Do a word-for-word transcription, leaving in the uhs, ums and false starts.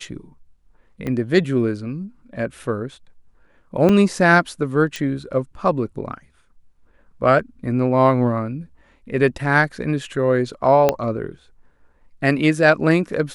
virtue. Individualism, at first, only saps the virtues of public life, but in the long run, it attacks and destroys all others, and is at length